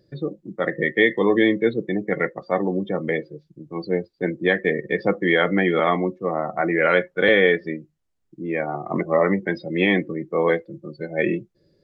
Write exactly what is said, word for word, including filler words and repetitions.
Eso, para que quede color bien intenso, tienes que repasarlo muchas veces. Entonces sentía que esa actividad me ayudaba mucho a, a liberar estrés y, y a, a mejorar mis pensamientos y todo esto. Entonces ahí